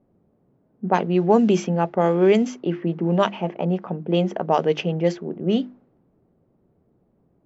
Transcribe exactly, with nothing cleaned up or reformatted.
But we won't be Singaporeans if we do not have any complaints about the changes, would we?